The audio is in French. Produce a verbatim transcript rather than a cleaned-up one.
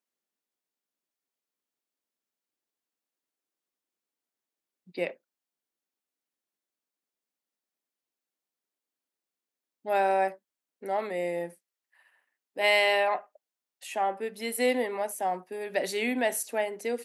OK. Ouais, ouais, ouais. Non, mais ben, je suis un peu biaisée, mais moi, c'est un peu. Bah, j'ai eu ma citoyenneté au